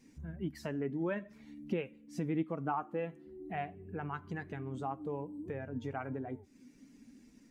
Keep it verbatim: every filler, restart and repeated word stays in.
eh, X L due, che se vi ricordate è la macchina che hanno usato per girare The Light